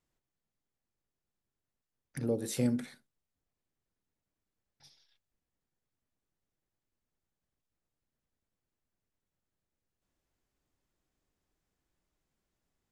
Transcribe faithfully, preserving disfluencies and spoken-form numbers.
Lo de siempre.